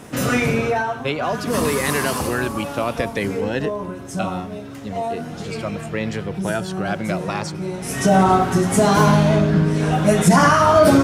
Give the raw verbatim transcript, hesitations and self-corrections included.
They ultimately ended up where we thought that they would. Um, you know, it, just on the fringe of the playoffs, grabbing that last one.